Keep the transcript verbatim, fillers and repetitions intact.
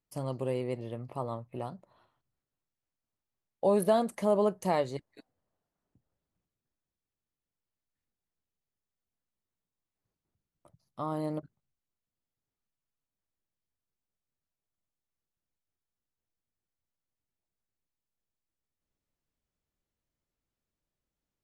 sana burayı veririm falan filan. O yüzden kalabalık tercih. Aynen.